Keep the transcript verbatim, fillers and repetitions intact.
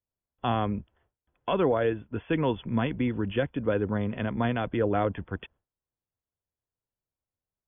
Um, otherwise, the signals might be rejected by the brain and it might not be allowed to participate.